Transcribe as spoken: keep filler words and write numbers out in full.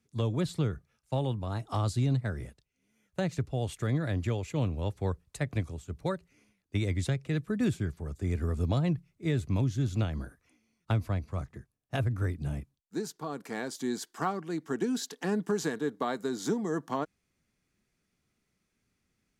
The Whistler, followed by Ozzie and Harriet. Thanks to Paul Stringer and Joel Schoenwell for technical support. The executive producer for Theater of the Mind is Moses Neimer. I'm Frank Proctor. Have a great night. This podcast is proudly produced and presented by the Zoomer Pod.